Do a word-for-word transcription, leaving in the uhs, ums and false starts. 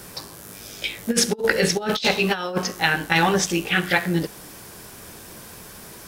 This book is worth checking out, and I honestly can't recommend it.